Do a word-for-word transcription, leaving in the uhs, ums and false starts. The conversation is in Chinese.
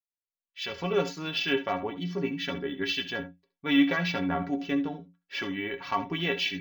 舍夫勒斯是法国伊夫林省的一个市镇，位于该省南部偏东，属于杭布叶区。